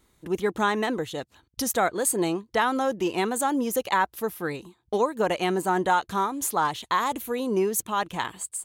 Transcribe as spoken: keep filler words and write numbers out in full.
with your Prime membership. To start listening, download the Amazon Music app for free or go to amazon.com slash ad-free news podcasts.